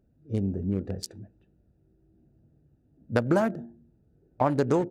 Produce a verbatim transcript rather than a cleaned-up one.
in the New Testament. The blood on the door